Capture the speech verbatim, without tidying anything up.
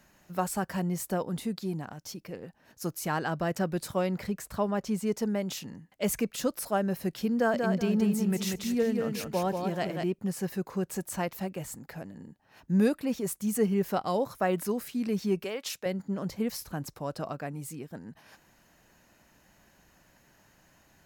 Wasserkanister und Hygieneartikel. Sozialarbeiter betreuen kriegstraumatisierte Menschen. Es gibt Schutzräume für Kinder, in denen, in denen sie mit Spielen, Spielen und Sport, Sport ihre Erlebnisse für kurze Zeit vergessen können. Möglich ist diese Hilfe auch, weil so viele hier Geld spenden und Hilfstransporte organisieren.